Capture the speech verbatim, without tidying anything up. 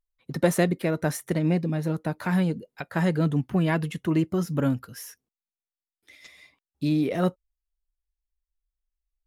E tu percebe que ela tá se tremendo, mas ela tá carre carregando um punhado de tulipas brancas. E ela